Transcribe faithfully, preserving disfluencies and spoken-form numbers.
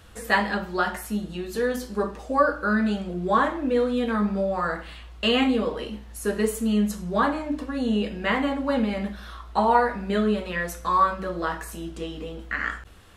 percent of Lexi users report earning one million dollars or more annually. So this means one in three men and women are millionaires on the Lexi dating app.